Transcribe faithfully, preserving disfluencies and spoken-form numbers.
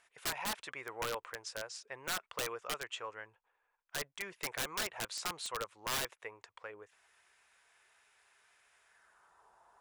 If I have to be the royal princess and not play with other children, I do think I might have some sort of live thing to play with.